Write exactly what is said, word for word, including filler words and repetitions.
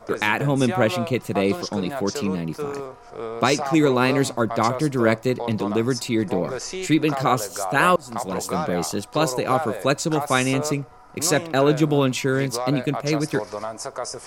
Their at-home impression kit today for only fourteen ninety-five. Bite Clear aligners are doctor-directed and delivered to your door. Treatment costs thousands less than braces, plus they offer flexible financing, accept eligible insurance, and you can pay with your